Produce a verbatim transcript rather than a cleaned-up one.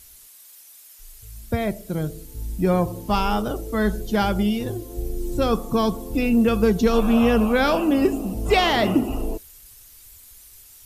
Petrus, your father, first Javier, so-called king of the Jovian realm, is dead.